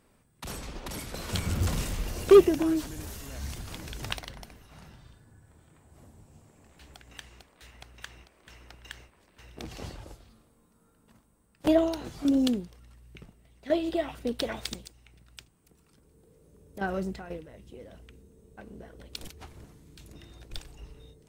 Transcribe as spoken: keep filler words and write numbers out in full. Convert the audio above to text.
Get off me! Tell you to get off me, get off me. No, I wasn't talking about you though. Talking about like